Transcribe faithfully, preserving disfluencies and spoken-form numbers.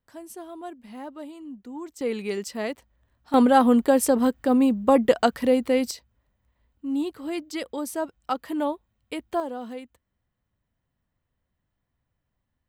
जखनसँ हमर भाय बहिन दूर चलि गेल छथि हमरा हुनकर सभक कमी बड्ड अखरैत अछि। नीक होइत जे ओसब एखनहु एतऽ रहैत।